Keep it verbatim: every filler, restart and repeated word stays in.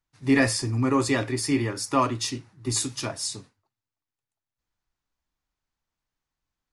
Diresse numerosi altri serial storici di successo.